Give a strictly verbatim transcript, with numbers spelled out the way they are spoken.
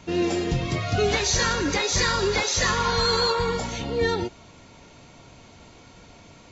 燃烧燃烧燃烧。